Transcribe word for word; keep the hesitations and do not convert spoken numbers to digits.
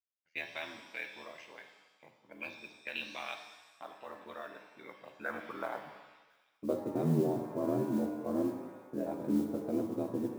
فيها فعلًا جرأة شوية، فالناس بتتكلم بقى على حوار الجرأة اللي بيبقى في أفلامه كلّها دي. بس كمان مؤخرًا، مؤخرًا يعني المسلسلات بتاعته دي